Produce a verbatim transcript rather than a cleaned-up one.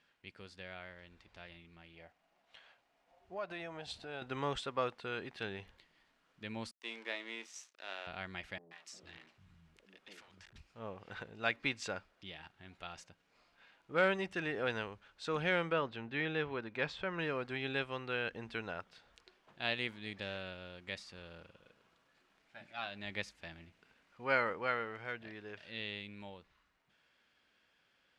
because there aren't Italian in my year. What do you miss uh, the most about uh, Italy? The most thing I miss uh, are my friends and the food. Oh, like pizza? Yeah, and pasta. Where in Italy? Oh no. So here in Belgium, do you live with a guest family or do you live on the internet? I live with a guest, uh, uh, in a guest family. Where, where, where do you live? Uh, in Mol.